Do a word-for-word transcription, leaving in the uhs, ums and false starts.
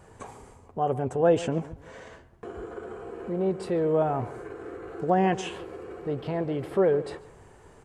a lot of ventilation. We need to uh, blanch the candied fruit.